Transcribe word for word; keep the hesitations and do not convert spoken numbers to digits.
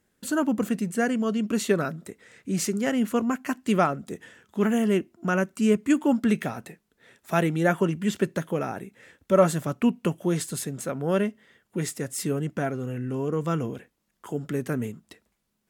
La persona può profetizzare in modo impressionante, insegnare in forma accattivante, curare le malattie più complicate, fare i miracoli più spettacolari. Però se fa tutto questo senza amore, queste azioni perdono il loro valore completamente.